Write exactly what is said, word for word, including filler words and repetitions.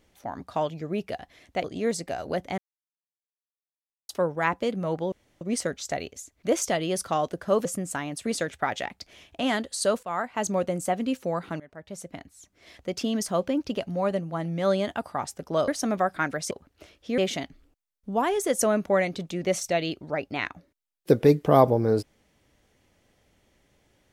platform called Eureka that years ago with for rapid mobile research studies. This study is called the Covison Science Research Project, and so far has more than seven thousand four hundred participants. The team is hoping to get more than one million across the globe. Here's some of our conversation. Here, why is it so important to do this study right now? The big problem is